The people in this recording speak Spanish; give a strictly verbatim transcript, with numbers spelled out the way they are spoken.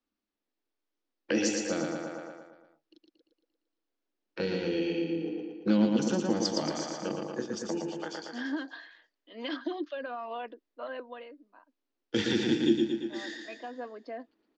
Esta. Eh, no, esta es más fácil. No, esta está muy fácil. No, por favor, no demores más. No, me causa mucha